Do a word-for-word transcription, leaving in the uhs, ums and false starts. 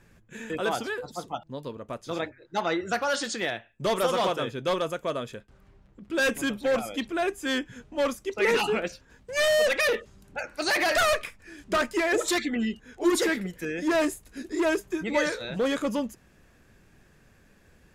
Ty, ale patrz, w sumie... Patrz, patrz, patrz. No dobra, patrz. Dobra, dawaj, zakładasz się czy nie? Dobra, Co zakładam nocy? się, dobra, zakładam się. Plecy, no morskie plecy! Morskie plecy! Nie! Poczekaj! Poczekaj! Tak! Tak jest! Uciekł mi! Uciekł mi ty! Jest! Jest! Nie moje, moje chodzące...